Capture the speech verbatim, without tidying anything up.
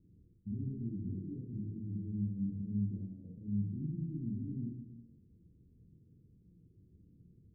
They were very open to changing, and and uh, and even